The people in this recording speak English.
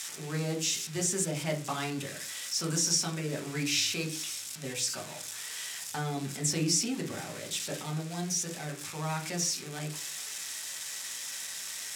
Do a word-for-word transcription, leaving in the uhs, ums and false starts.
ridge. This is a head binder. So this is somebody that reshaped their skull. Um, and so you see the brow ridge, but on the ones that are Paracas, you're like,